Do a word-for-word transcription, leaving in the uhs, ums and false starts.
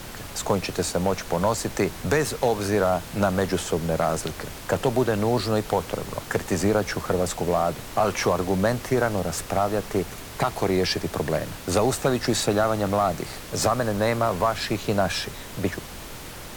s kojim ćete se moći ponositi bez obzira na međusobne razlike. Kad to bude nužno i potrebno, kritizirat ću hrvatsku vladu, ali ću argumentirano raspravljati kako riješiti probleme. Zaustavit ću iseljavanje mladih. Za mene nema vaših i naših. Biću